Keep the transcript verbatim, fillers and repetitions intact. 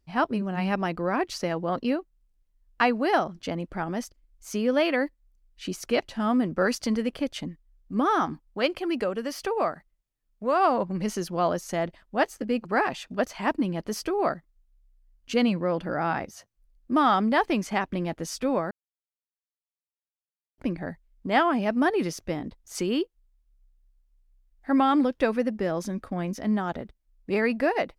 Help me when I have my garage sale, won't you?" "I will," Jenny promised. "See you later." She skipped home and burst into the kitchen. "Mom, when can we go to the store?" "Whoa," Missus Wallace said. "What's the big rush? What's happening at the store?" Jenny rolled her eyes. "Mom, nothing's happening at the store." Her. "Now I have money to spend. See?" Her mom looked over the bills and coins and nodded. "Very good.